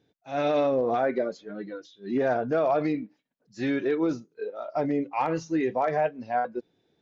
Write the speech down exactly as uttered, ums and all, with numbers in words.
Oh, I got you. I got you. Yeah, no, I mean, dude, it was, uh, I mean, honestly, if I hadn't had this